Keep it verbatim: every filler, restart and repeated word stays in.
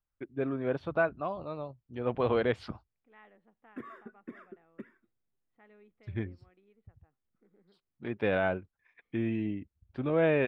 del universo tal. No, no, no, yo no puedo ver eso. Claro, ya está, ya pasó para vos. Ya lo viste morir, ya está. Literal. Y tú no ves